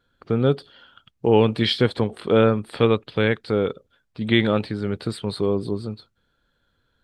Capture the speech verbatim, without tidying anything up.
gegründet. Und die Stiftung ähm, fördert Projekte, die gegen Antisemitismus oder so sind.